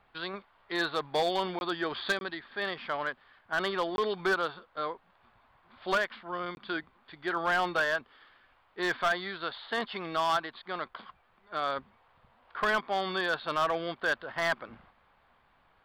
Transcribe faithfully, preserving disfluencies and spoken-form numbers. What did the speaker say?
is a bowline with a Yosemite finish on it. I need a little bit of uh, flex room to, to get around that. If I use a cinching knot, it's going to uh, crimp on this, and I don't want that to happen.